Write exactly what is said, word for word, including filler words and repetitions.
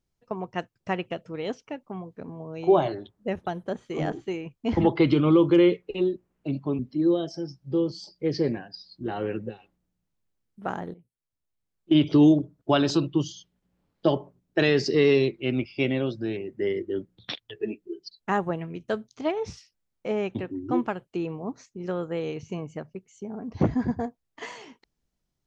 como ca- caricaturesca, como que muy ¿Cuál? de fantasía, Como, sí. como que yo no logré el, el contigo a esas dos escenas, la verdad. Vale. ¿Y tú, cuáles son tus top tres eh, en géneros de, de, de- de películas? Ah, bueno, mi top tres, creo que Ujú. compartimos lo de ciencia ficción.